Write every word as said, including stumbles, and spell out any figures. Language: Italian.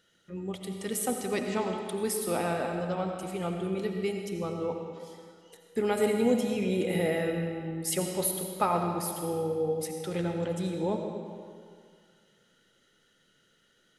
Molto interessante, poi diciamo tutto questo è andato avanti fino al duemilaventi, quando per una serie di motivi eh, si è un po' stoppato questo settore lavorativo.